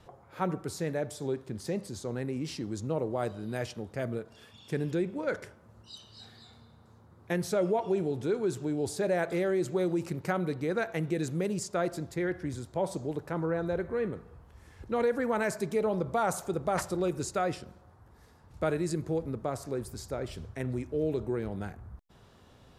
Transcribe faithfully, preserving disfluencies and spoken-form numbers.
one hundred percent absolute consensus on any issue is not a way that the National Cabinet can indeed work. And so what we will do is we will set out areas where we can come together and get as many states and territories as possible to come around that agreement. Not everyone has to get on the bus for the bus to leave the station, but it is important the bus leaves the station, and we all agree on that.